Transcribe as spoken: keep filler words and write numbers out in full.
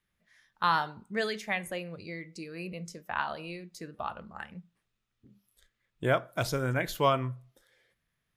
Um, really translating what you're doing into value to the bottom line. Yep. So the next one,